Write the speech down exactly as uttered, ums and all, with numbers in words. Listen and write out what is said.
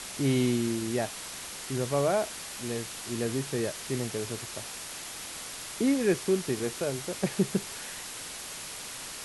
Y ya, mi papá va les, y les dice ya, tienen que desocupar. Y resulta y resalta